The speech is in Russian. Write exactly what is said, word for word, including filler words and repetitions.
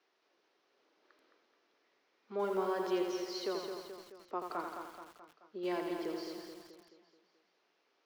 Мой молодец, все, пока, я обиделся.